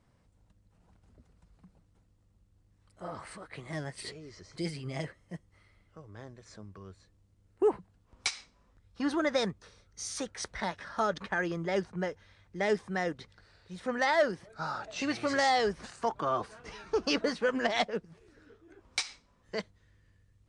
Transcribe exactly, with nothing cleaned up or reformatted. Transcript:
Oh, fucking hell, that's Jesus. Dizzy now. Oh man, that's some buzz. Woo! He was one of them six-pack hod-carrying Louth mo Louth-mouthed. He's from Louth. Oh, he was from Louth. Fuck off. He was from Louth.